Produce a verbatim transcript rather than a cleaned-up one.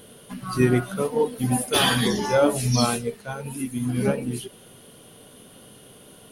gerekaho ibitambo byahumanye kandi binyuranyije